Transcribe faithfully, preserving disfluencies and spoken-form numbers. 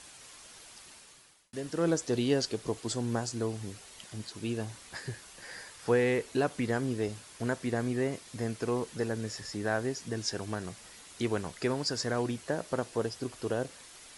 Dentro de las teorías que propuso Maslow en su vida fue la pirámide, una pirámide dentro de las necesidades del ser humano. Y bueno, ¿qué vamos a hacer ahorita para poder estructurar